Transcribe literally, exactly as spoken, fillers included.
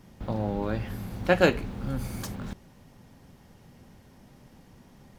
โอ้ยถ้าเกิด